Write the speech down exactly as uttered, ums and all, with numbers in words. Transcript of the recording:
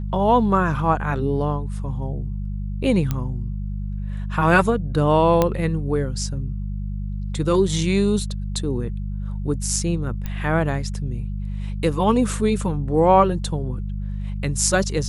All my heart I long for home, any home, however dull and wearisome. To those used to it would seem a paradise to me, if only free from brawl and tumult, and such as